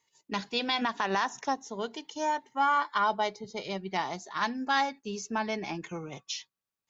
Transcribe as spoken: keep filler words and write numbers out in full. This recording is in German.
Nachdem er nach Alaska zurückgekehrt war, arbeitete er wieder als Anwalt, diesmal in Anchorage.